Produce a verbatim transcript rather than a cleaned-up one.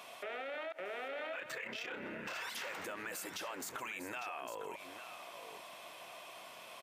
Attention, check the message on screen now.